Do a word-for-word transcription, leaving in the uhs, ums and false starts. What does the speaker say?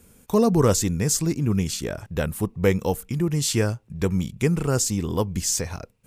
Kolaborasi Nestle Indonesia dan Food Bank of Indonesia demi generasi lebih sehat.